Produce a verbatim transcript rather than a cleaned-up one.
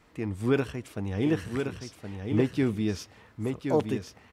teenwoordigheid van die Heilige Gees van die Heilige met jou wees, met jou wees